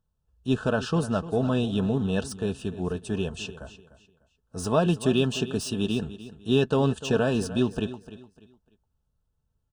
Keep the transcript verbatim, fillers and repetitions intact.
и хорошо знакомая ему мерзкая фигура тюремщика. Звали тюремщика Северин, и это он вчера избил прик...